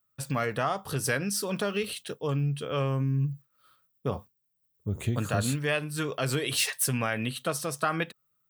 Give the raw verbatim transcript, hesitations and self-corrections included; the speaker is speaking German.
erstmal da, Präsenzunterricht und ähm, ja. Okay, und krass. Dann werden sie, also ich schätze mal nicht, dass das damit